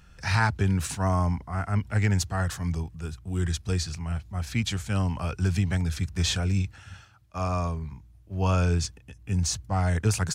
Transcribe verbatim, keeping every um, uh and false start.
happen from, I, I'm, I get inspired from the, the weirdest places. My, my feature film, uh, La Vie Magnifique de Charlie, um, was inspired, it was like a